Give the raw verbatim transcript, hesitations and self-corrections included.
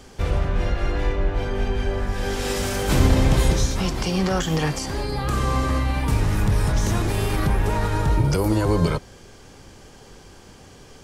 Ведь ты не должен драться. Да у меня выбора